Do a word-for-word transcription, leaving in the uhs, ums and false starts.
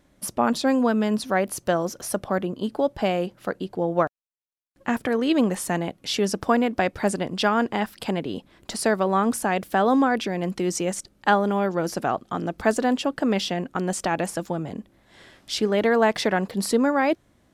sponsoring women's rights bills supporting equal pay for equal work. After leaving the Senate, she was appointed by President John F. Kennedy to serve alongside fellow margarine enthusiast Eleanor Roosevelt on the Presidential Commission on the Status of Women. She later lectured on consumer rights